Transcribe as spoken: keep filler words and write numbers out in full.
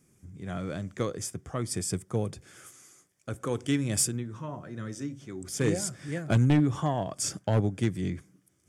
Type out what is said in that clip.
you know, and God, it's the process of God, of God giving us a new heart. You know, Ezekiel says, yeah, yeah. a new heart I will give you,